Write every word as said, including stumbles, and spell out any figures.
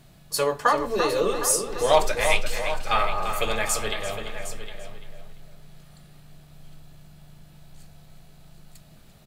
So we're probably, so we're, probably oops, oops, we're off to Ankh uh, for the next video.